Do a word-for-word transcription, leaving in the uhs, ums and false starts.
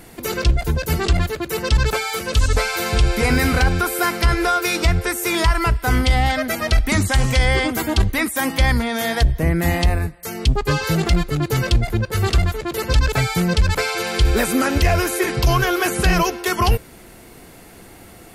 Tienen rato sacando billetes y la arma también. Piensan que, piensan que me he de detener. Les mandé a decir con el mesero que bronca.